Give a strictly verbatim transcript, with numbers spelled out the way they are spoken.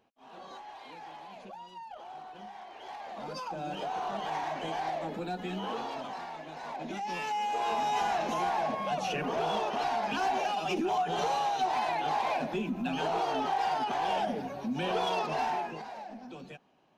At uh, ito po natin. At syempre, ayaw ihulog! At ng